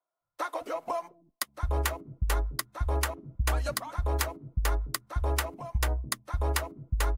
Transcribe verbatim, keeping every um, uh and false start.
Tack up your bum. Tack up your, tack, tack up your, tack up your, tack, tack up your bum. Tack up your, tack,